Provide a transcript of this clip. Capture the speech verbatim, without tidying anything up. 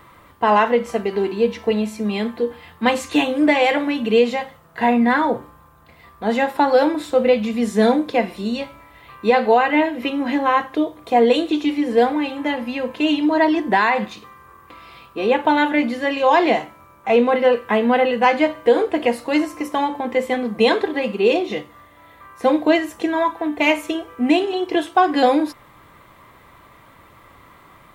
palavra de sabedoria, de conhecimento, mas que ainda era uma igreja carnal. Nós já falamos sobre a divisão que havia, e agora vem o relato que além de divisão ainda havia o que? Imoralidade. E aí a palavra diz ali, olha, a imoralidade é tanta que as coisas que estão acontecendo dentro da igreja são coisas que não acontecem nem entre os pagãos.